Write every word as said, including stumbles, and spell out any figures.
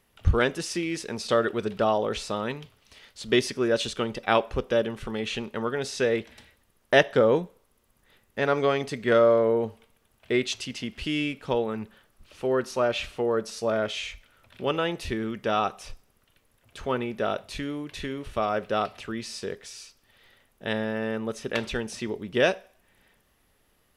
parentheses and start it with a dollar sign. So basically that's just going to output that information, and we're going to say echo, and I'm going to go H T T P colon forward slash forward slash one ninety-two dot twenty dot two twenty-five dot thirty-six, and let's hit enter and see what we get.